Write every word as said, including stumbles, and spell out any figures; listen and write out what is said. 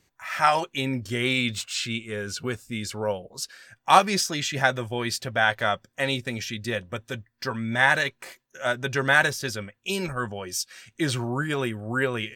how engaged she is with these roles. Obviously, she had the voice to back up anything she did, but the dramatic, uh, the dramaticism in her voice is really, really